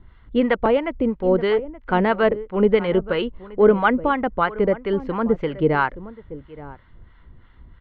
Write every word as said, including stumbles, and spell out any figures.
இந்த பயணத்தின் போது கணவர் புனித நெருப்பை ஒரு மண்பாண்ட பாத்திரத்தில் சுமந்து செல்கிறார்.